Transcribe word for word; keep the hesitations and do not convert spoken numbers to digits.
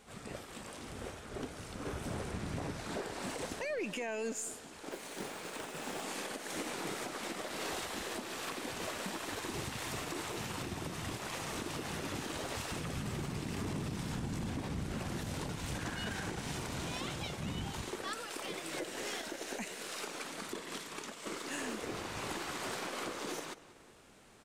There he goes.